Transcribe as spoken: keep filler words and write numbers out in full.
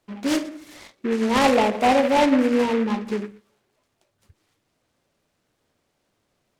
ni a la tarda ni al matí.